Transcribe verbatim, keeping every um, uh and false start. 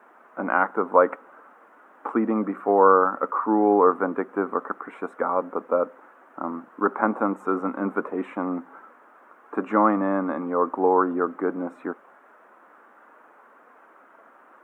an act of like pleading before a cruel or vindictive or capricious God, but that um, repentance is an invitation to join in in your glory, your goodness, your